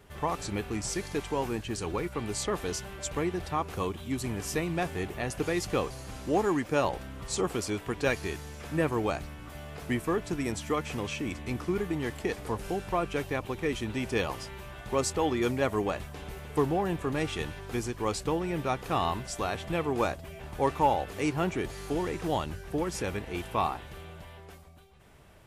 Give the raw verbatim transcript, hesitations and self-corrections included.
Approximately six to twelve inches away from the surface, spray the top coat using the same method as the base coat. Water repelled, surfaces protected, never wet. Refer to the instructional sheet included in your kit for full project application details. Rust-Oleum Never Wet. For more information, visit rust-oleum dot com slash never wet or call eight hundred, four eight one, four seven eight five.